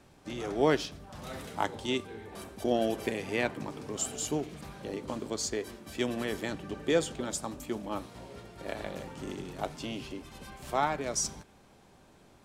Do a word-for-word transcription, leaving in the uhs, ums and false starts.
E hoje, aqui com o T R E do Mato Grosso do Sul, e aí quando você filma um evento do peso que nós estamos filmando, é, que atinge várias